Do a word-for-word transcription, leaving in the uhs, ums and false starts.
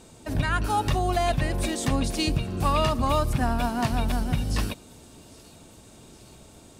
Na kopule, by w przyszłości owoc dać.